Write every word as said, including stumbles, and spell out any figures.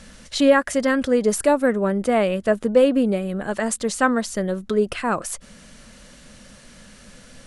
She accidentally discovered one day that the baby name of Esther Summerson of Bleak House